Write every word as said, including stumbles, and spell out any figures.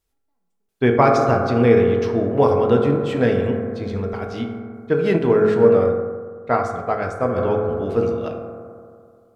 对巴基斯坦境内的一处穆罕默德军训练营进行了打击。这个印度人说呢，炸死了大概三百多个恐怖分子。